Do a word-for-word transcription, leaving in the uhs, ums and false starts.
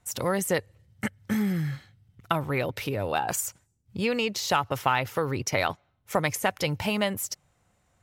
Or is it a real P O S? You need Shopify for retail. From accepting payments